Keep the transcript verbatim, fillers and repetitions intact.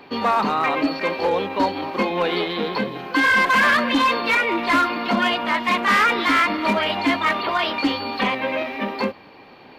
บ้านสมโอนกมปรวยบ้านเมียนจันจองช่วยแต่แต่บ้านลานมวยเธอมาช่วยปิงจัน